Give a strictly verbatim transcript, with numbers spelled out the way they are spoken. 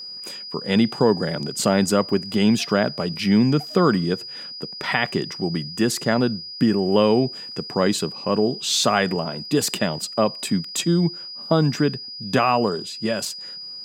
For any program that signs up with GameStrat by June the thirtieth, the package will be discounted below the price of Huddle Sideline. Discounts up to two hundred dollars. Yes,